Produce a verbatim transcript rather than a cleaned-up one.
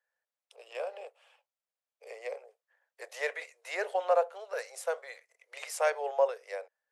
Yani e, yani e, diğer bir diğer konular hakkında da insan bir bilgi sahibi olmalı yani.